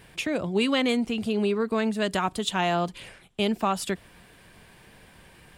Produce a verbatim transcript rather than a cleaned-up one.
True. We went in thinking we were going to adopt a child in foster